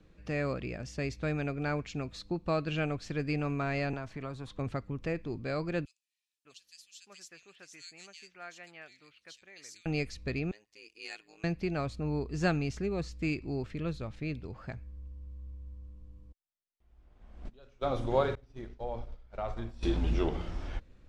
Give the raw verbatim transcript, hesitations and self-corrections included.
Teorija sa istoimenog naučnog skupa održanog sredinom maja na Filozofskom fakultetu u Beogradu. Možete slušati snimak izlaganja Duška Prelevića. Eksperimenti i argumenti na osnovu zamislivosti u filozofiji duha. Ja ću danas govoriti o razlici između